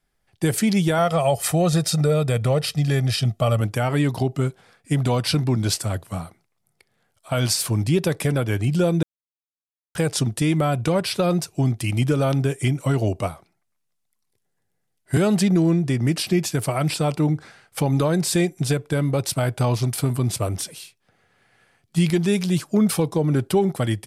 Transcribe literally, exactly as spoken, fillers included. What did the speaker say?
der viele Jahre auch Vorsitzender der deutsch-niederländischen Parlamentariergruppe im Deutschen Bundestag war. Als fundierter Kenner der Niederlande sprach er zum Thema Deutschland und die Niederlande in Europa. Hören Sie nun den Mitschnitt der Veranstaltung vom neunzehnten September zweitausendfünfundzwanzig. Die gelegentlich unvollkommene Tonqualität